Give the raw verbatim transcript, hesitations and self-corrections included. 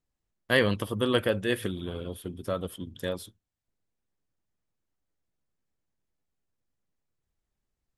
ايوه، انت فاضل لك قد ايه في ال- في البتاع ده، في الامتياز؟